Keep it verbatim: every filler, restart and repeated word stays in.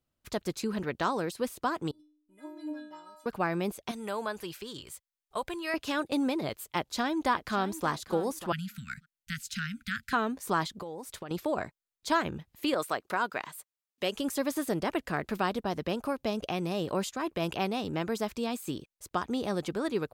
up to two hundred dollars with SpotMe. No minimum balance requirements and no monthly fees. Open your account in minutes at chime.com slash goals twenty-four. That's chime.com slash goals twenty-four. Chime feels like progress. Banking services and debit card provided by the Bancorp Bank N A or Stride Bank N A, members F D I C. SpotMe eligibility requirements.